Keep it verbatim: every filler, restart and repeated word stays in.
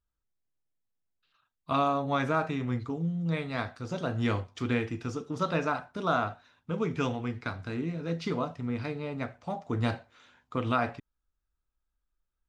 Ờ, ngoài ra thì mình cũng nghe nhạc rất là nhiều, chủ đề thì thực sự cũng rất đa dạng. Tức là nếu bình thường mà mình cảm thấy dễ chịu á thì mình hay nghe nhạc pop của Nhật, còn lại